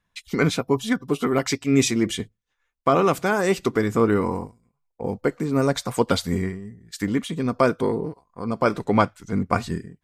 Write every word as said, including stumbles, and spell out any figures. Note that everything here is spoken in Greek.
συγκεκριμένες απόψεις για το πώς πρέπει να ξεκινήσει η λήψη. Παρ' όλα αυτά έχει το περιθώριο ο παίκτης να αλλάξει τα φώτα στη, στη λήψη και να πάρει το, να πάρει το κομμάτι. Δεν υπάρχει